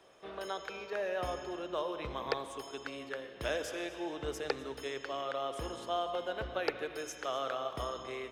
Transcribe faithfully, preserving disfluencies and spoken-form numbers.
मना की जय आतुर दौरी महासुख दी जय। जैसे कूद सिंधु के पारा सुरसा बदन पैठ बिस्तारा आगे